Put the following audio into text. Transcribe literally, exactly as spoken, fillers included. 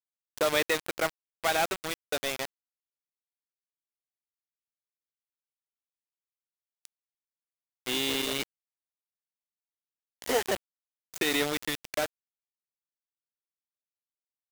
Sua mãe deve ter trabalhado muito também, né? E seria muito